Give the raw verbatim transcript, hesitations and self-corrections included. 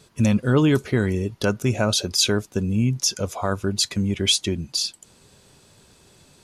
In an earlier period, Dudley House had served the needs of Harvard's commuter students.